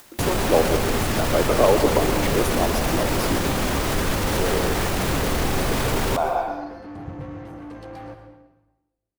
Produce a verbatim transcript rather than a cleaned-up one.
Dort lautet eine weitere Autobahnanschluss namens Gleis.